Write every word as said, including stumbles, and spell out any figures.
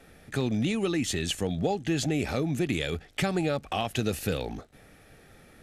New releases from Walt Disney Home Video coming up after the film.